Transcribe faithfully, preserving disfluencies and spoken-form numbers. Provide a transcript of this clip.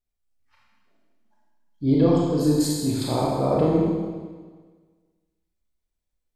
Jedoch besitzt die Farbladung